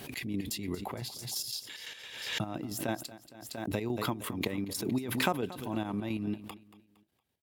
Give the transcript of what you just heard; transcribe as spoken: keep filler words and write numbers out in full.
community requests uh, is that they all come from games that we have covered on our main